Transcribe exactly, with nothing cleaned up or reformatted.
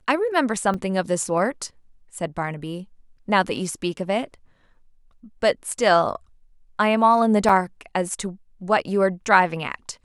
"I remember something of the sort," said Barnaby, "now that you speak of it. But still, I am all in the dark as to what you are driving at."